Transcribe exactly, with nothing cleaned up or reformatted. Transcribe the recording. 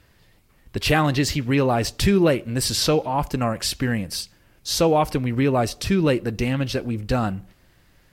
The challenge is he realized too late, and this is so often our experience. So often we realize too late the damage that we've done.